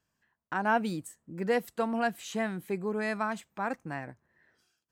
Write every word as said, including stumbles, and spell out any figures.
A navíc, kde v tomhle všem figuruje váš partner?